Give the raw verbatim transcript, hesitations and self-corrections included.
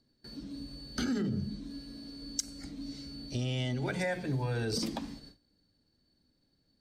And what happened was